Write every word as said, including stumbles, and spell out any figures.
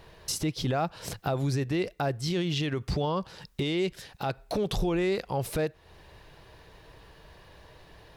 qu'il a à vous aider à diriger le point et à contrôler en fait